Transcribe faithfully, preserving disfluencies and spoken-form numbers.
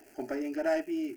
ผมไปเองก็ได้พี่